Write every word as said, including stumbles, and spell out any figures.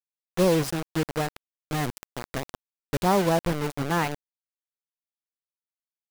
goes into the weapon. The weapon is a knife.